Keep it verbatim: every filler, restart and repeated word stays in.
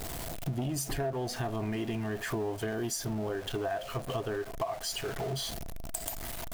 These turtles have a mating ritual very similar to that of other box turtles.